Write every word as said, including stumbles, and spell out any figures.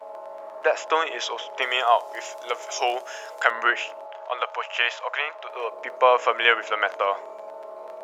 That stone is also teaming up with the whole Cambridge on the purchase, according to the people familiar with the matter.